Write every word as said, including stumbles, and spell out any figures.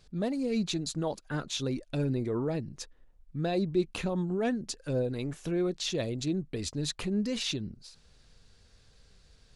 Many agents not actually earning a rent may become rent earning through a change in business conditions.